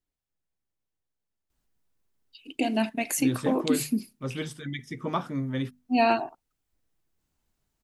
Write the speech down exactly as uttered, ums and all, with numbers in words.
Ich würde gerne nach Ja, sehr Mexiko. cool. Was würdest du in Mexiko machen, wenn ich... Ja,